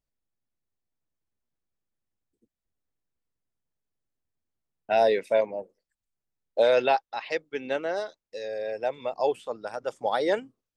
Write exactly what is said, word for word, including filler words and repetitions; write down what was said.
ايوه فاهم قصدك. أه لا، احب ان انا أه لما اوصل لهدف معين